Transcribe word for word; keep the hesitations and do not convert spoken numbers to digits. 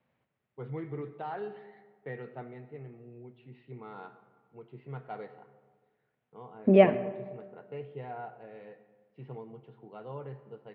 Pues muy brutal, pero también tiene muchísima, muchísima cabeza, ¿no? Eh, tiene Ya. muchísima estrategia, eh, sí somos muchos jugadores, entonces hay